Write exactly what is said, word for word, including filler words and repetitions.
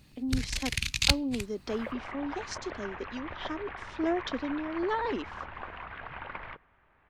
And you said only the day before yesterday that you hadn't flirted in your life.